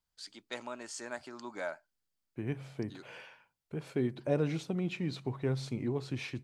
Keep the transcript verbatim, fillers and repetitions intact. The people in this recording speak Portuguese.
conseguir permanecer naquele lugar. Perfeito. E eu- Perfeito. Era justamente isso, porque assim, eu assisti